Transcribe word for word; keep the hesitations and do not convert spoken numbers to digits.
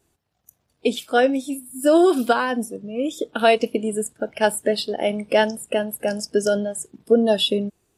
Ich freue mich so wahnsinnig, heute für dieses Podcast-Special einen ganz, ganz, ganz besonders wunderschönen